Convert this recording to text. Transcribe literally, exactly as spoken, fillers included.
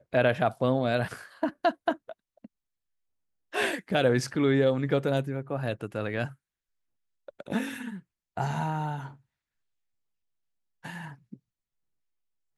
Era Japão, era. Cara, eu excluí a única alternativa correta, tá ligado? Ah,